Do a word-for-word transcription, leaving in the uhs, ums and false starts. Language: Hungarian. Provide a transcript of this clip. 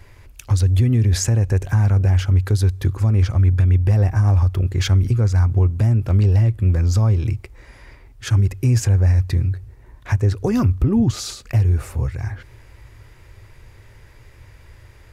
az a gyönyörű szeretet áradás, ami közöttük van, és amiben mi beleállhatunk, és ami igazából bent a mi lelkünkben zajlik, és amit észrevehetünk, hát ez olyan plusz erőforrás.